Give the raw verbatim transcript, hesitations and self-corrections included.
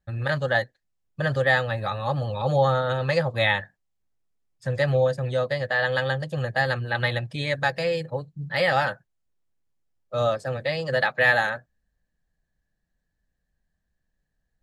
mấy năm tôi ra mấy năm tôi ra ngoài gọn ngõ một ngõ mua mấy cái hột gà, xong cái mua xong vô cái người ta lăn lăn lăn, nói chung người ta làm làm này làm kia ba cái ổ ấy rồi á. Ờ xong rồi cái người ta đập ra là